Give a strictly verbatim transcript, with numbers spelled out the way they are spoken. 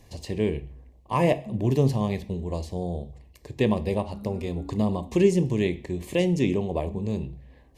자체를 아예 모르던 상황에서 본 거라서 그때 막 내가 봤던 게 뭐 그나마 프리즌 브레이크, 프렌즈 이런 거 말고는